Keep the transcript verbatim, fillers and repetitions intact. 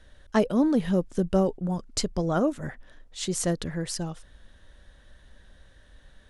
"I only hope the boat won't tipple over," she said to herself.